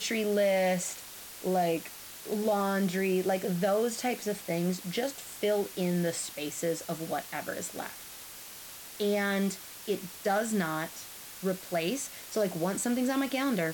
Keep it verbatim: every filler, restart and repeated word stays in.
grocery list, like laundry, like those types of things, just fill in the spaces of whatever is left. And it does not replace. So like once something's on my calendar,